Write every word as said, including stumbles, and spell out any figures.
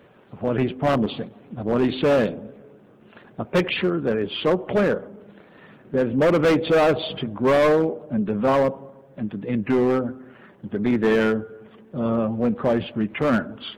of what he's promising, of what he's saying. A picture that is so clear that it motivates us to grow and develop and to endure and to be there uh, when Christ returns.